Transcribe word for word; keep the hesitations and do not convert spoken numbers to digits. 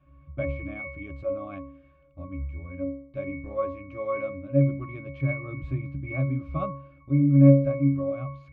bashing out for you tonight. I'm enjoying them. Daddy Bry's enjoying them, and everybody in the chat room seems to be having fun. We even had Daddy Bry up